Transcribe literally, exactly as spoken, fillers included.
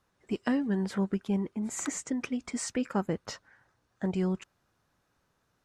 The omens will begin insistently to speak of it, and you'll